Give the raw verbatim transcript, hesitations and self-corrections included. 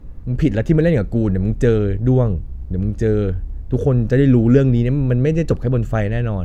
มึงผิดแล้วที่มาเล่นกับกูเดี๋ยวมึงเจอด้วงเดี๋ยวมึงเจอทุกคนจะได้รู้เรื่องนี้เนี่ยมันไม่ได้จบแค่บนไฟแน่นอน